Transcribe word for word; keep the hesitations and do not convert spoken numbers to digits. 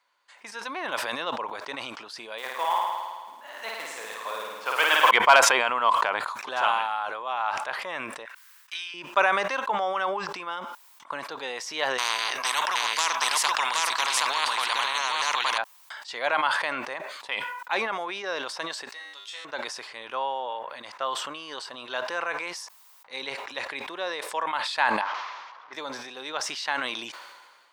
Y se terminan ofendiendo por cuestiones inclusivas. Y es como, déjense de joder. Se ofenden porque Parasite ganó un Oscar. Escuchame. Claro, basta, gente. Y para meter como una última, con esto que decías de, de no preocuparte, no por modificar el lenguaje o la manera de hablar para llegar a más gente, sí. Hay una movida de los años setenta, ochenta que se generó en Estados Unidos, en Inglaterra, que es el, la escritura de forma llana. ¿Viste? Cuando te lo digo así llano y listo.